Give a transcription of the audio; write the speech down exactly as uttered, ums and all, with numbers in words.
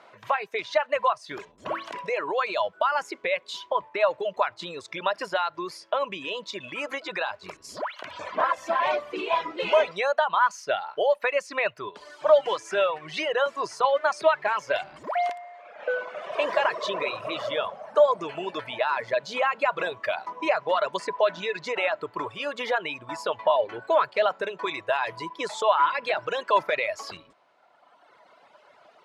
Vai fechar negócio? The Royal Palace Pet, hotel com quartinhos climatizados, ambiente livre de grades. Massa F M. Manhã da Massa. Oferecimento. Promoção Girando o Sol na sua casa. Em Caratinga e região, todo mundo viaja de Águia Branca. E agora você pode ir direto para o Rio de Janeiro e São Paulo com aquela tranquilidade que só a Águia Branca oferece.